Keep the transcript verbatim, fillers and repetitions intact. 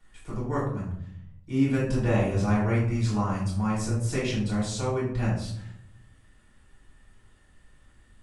for the workmen. Even today, as I write these lines, my sensations are so intense